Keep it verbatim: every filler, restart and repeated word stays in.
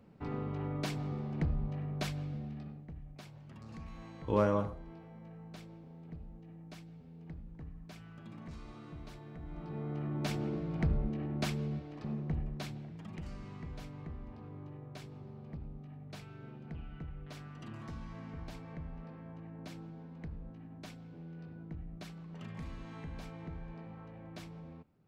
Ouais, ouais.